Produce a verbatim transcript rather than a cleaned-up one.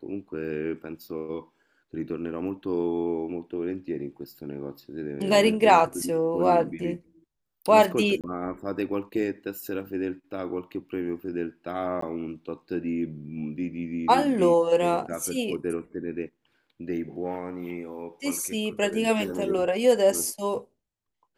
Comunque penso che ritornerò molto, molto volentieri in questo negozio, siete La veramente molto ringrazio, disponibili. guardi. Ma ascolta, Guardi, ma fate qualche tessera fedeltà, qualche premio fedeltà, un tot di, di, di, di, di- di allora, spesa per sì, poter ottenere dei buoni o sì, qualche sì, cosa del praticamente genere? allora, io adesso